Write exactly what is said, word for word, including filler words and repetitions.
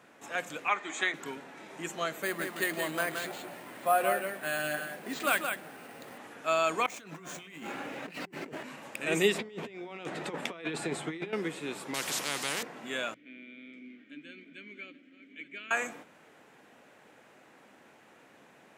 Actually, Artyushenko, he's my favorite K one Max fighter. Uh, he's like uh, Russian Bruce Lee. and, and he's meeting one of the top fighters in Sweden, which is Marcus Öberg. Yeah. Um, and then, then we got a guy.